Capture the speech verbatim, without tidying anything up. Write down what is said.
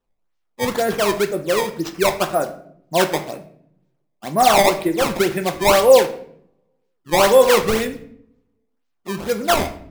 הוא מכנס לעושה את הדברים, חזקיה פחד. מה הוא פחד? אמר, כיוון שהולכים אחרי הרוב, והרוב הולכים עם כוונה.